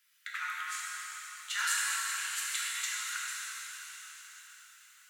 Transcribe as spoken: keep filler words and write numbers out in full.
Just one piece between the two of us.